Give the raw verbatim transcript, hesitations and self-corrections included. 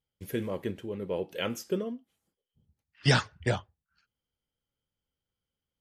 Filmagenturen überhaupt ernst genommen? Ja, ja.